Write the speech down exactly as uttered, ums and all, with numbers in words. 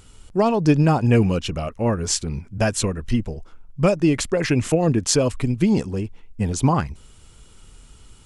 Ronald did not know much about artists and that sort of people, but the expression formed itself conveniently in his mind.